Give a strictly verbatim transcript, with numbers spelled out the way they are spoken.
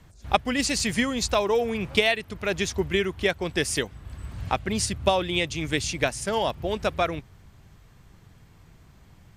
A Polícia Civil instaurou um inquérito para descobrir o que aconteceu. A principal linha de investigação aponta para um